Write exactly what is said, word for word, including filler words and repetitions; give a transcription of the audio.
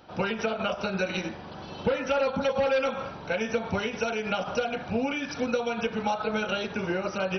పోయినసారి నష్టం జరిగింది. పోయినసారి అప్పుల పాలైనాం. కనీసం పోయినసారి నష్టాన్ని పూరించుకుందామని చెప్పి మాత్రమే రైతు వ్యవసాయం